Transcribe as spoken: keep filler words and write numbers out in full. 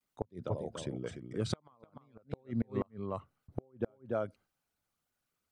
kotitalouksille. Ja samalla niillä toimilla voidaan